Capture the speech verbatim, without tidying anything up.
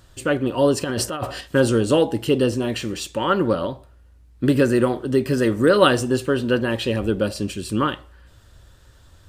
respect me, all this kind of stuff. And as a result, the kid doesn't actually respond well because they don't because they realize that this person doesn't actually have their best interest in mind.